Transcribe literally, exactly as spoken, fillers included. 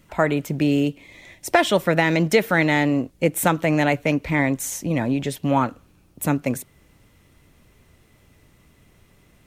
party to be special for them and different. And it's something that I think parents, you know, you just want something